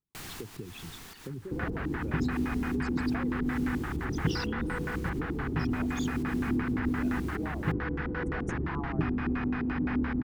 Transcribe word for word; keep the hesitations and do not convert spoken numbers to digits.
expectations. And the thing I like about this is this title. It's see what was awesome. That's power.